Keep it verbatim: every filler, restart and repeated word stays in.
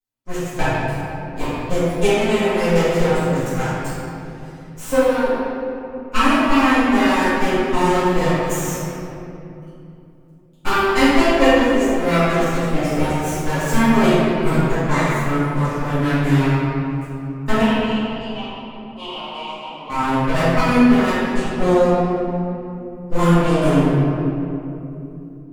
It's back. It's getting in the way that feels right. So I find that in all of this, um, I think that this is real just to business, uh, certainly on the back from what's going on now. I mean, why, but I find that people want to be